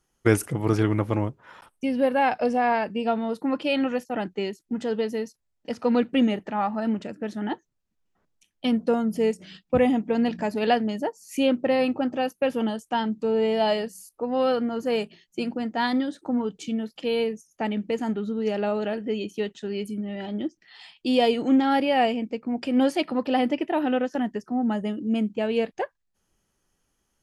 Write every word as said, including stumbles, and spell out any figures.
fresca, por decirlo de alguna forma. Sí, es verdad, o sea, digamos como que en los restaurantes muchas veces es como el primer trabajo de muchas personas. Entonces, por ejemplo, en el caso de las mesas, siempre encuentras personas tanto de edades como, no sé, cincuenta años, como chinos que están empezando su vida laboral de dieciocho diecinueve años. Y hay una variedad de gente como que, no sé, como que la gente que trabaja en los restaurantes es como más de mente abierta.